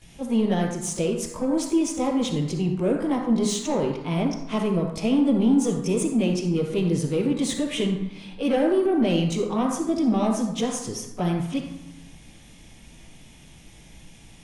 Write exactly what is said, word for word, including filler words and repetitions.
of the United States caused the establishment to be broken up and destroyed, and, having obtained the means of designating the offenders of every description, it only remained to answer the demands of justice by inflicting